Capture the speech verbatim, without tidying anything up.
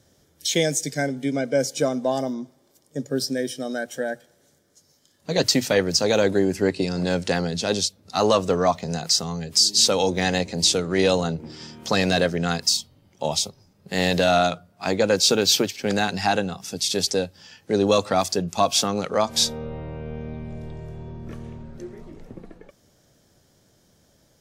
chance to kind of do my best John Bonham impersonation on that track. I got two favorites. I got to agree with Ricky on Nerve Damage. I just, I love the rock in that song. It's so organic and so real, and playing that every night's awesome. And uh, I got to sort of switch between that and Had Enough. It's just a really well-crafted pop song that rocks.